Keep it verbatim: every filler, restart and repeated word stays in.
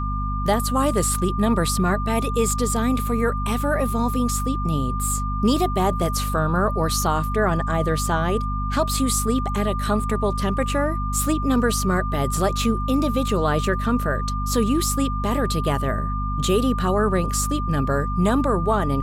That's why the Sleep Number Smart Bed is designed for your ever-evolving sleep needs. Need a bed that's firmer or softer on either side? Helps you sleep at a comfortable temperature? Sleep Number Smart Beds let you individualize your comfort, so you sleep better together. J D Power ranks Sleep Number number one in